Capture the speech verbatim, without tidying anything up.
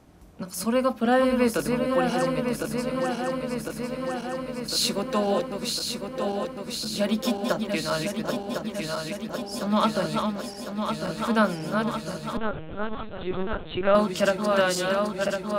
なんかそれがプライベートでも起こり始めて、仕事を仕事をやりきったっていうのはあるけど、その後に普段の自分が違うキャラクターに